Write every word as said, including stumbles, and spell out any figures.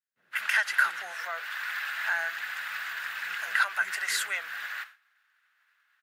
can catch a couple of rope um, and come back to this swim.